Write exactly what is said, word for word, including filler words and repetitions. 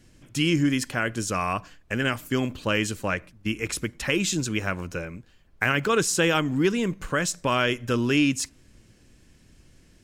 idea who these characters are, and then our film plays with like the expectations we have of them. And I got to say, I'm really impressed by the lead's